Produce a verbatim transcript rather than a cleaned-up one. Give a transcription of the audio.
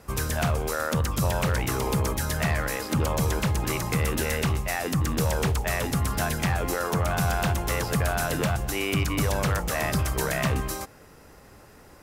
The world for you, there is no beginning and no end. The camera is gonna be your best friend.